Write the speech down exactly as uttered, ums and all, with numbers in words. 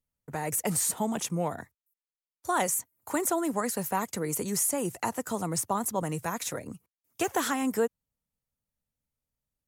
bags, and so much more. Plus, Quince only works with factories that use safe, ethical, and responsible manufacturing. Get the high-end goods